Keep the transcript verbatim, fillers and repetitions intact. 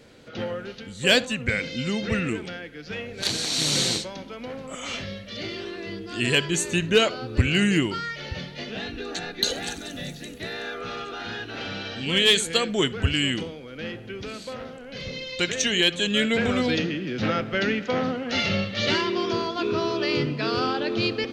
Я тебя люблю. Я без тебя блюю. Ну я и с тобой блюю. Так чё, я тебя не люблю?